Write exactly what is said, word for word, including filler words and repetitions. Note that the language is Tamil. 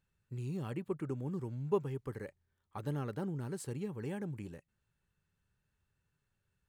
நீ அடிபட்டுடுமோன்னு ரொம்ப பயப்படுற, அதனால தான் உன்னால சரியா விளையாட முடியல.